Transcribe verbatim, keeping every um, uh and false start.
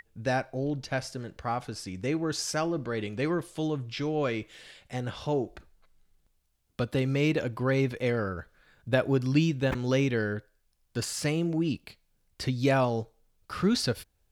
that Old Testament prophecy. They were celebrating. They were full of joy and hope. But they made a grave error that would lead them later, the same week, to yell, "Crucify."